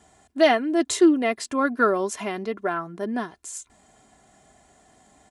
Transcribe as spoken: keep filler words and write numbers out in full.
Then the two next-door girls handed round the nuts.